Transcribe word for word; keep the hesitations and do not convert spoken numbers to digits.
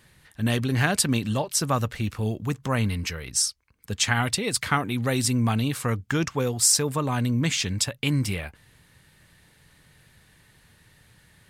enabling her to meet lots of other people with brain injuries. The charity is currently raising money for a Goodwill Silver Lining mission to India.